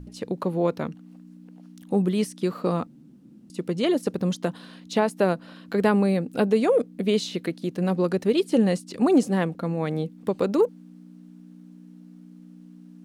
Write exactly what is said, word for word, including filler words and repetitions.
у кого-то, у близких поделятся, потому что часто, когда мы отдаем вещи какие-то на благотворительность, мы не знаем, кому они попадут.